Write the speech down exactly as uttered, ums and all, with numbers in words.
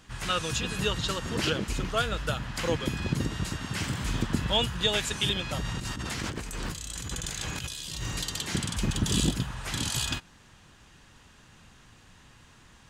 Надо научиться делать сначала фуджем. Все правильно? Да. Пробуем. Он делается элементарно.